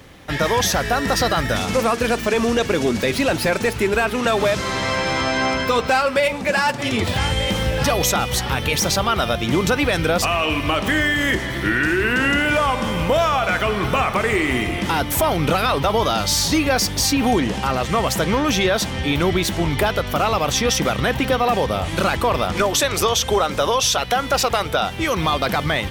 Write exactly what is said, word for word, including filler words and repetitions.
setanta-dos setanta setanta. Nosaltres et farem una pregunta i si l'encertes tindràs una web totalment gratis. Ja ho saps, aquesta setmana de dilluns a divendres al matí i la mare que el va parir et fa un regal de bodes. Digues si vull a les noves tecnologies i nubis punt cat et farà la versió cibernètica de la boda. Recorda, nou zero dos quaranta-dos setanta setanta i un mal de cap menys.